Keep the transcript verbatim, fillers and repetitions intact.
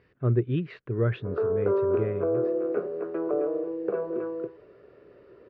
On the east, the Russians had made some gains.